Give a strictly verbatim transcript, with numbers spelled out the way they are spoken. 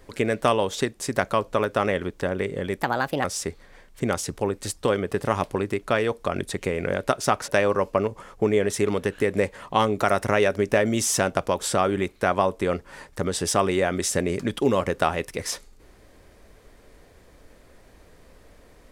Julkinen talous, sit, sitä kautta aletaan elvyttää, eli, eli tavallaan finanssi, finanssipoliittiset toimet, että rahapolitiikka ei olekaan nyt se keino. Ja ta, Saksa ja Euroopan unionissa ilmoitettiin, että ne ankarat rajat, mitä ei missään tapauksessa saa ylittää valtion tämmöisessä alijäämissä, niin nyt unohdetaan hetkeksi.